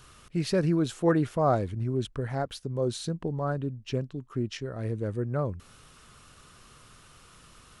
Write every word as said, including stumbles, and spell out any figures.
He said he was forty-five, and he was perhaps the most simple-minded, gentle creature I have ever known.